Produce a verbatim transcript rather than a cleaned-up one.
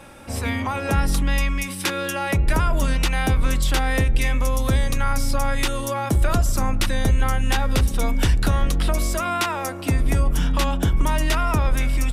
My last made me feel like I would never try again, but when I saw you I felt something I never felt. Come closer, I'll give you all my love if you